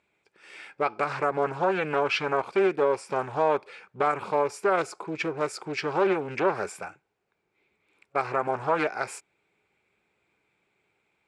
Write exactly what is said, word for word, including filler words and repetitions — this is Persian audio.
و قهرمان‌های ناشناخته داستان‌هات برخاسته از کوچه پس کوچه های اونجا هستند. قهرمان‌های اصلی